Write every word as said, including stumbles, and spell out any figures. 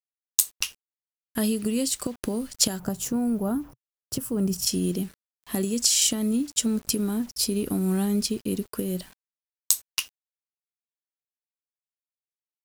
Ahaiguru y'ekikopo kya kacungwa kifundikiire hariyo ekishushani ky'omutima kiri omu rangi erikwera.